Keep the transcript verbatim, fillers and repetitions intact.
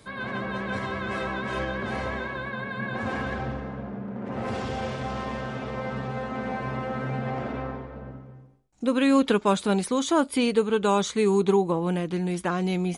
Dobro jutro, poštovani slušalci, i dobrodošli u drugo ovo nedeljno izdanje emisije